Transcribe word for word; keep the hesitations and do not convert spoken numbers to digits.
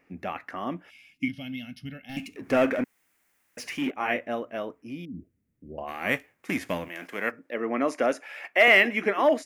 dot com. You can find me on Twitter at Doug, T I L L E Y. Please follow me on Twitter. Everyone else does. And you can also